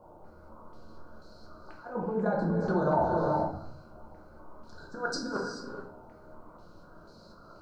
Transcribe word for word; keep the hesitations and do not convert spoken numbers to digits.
I don't believe that to be true at all. So what to do?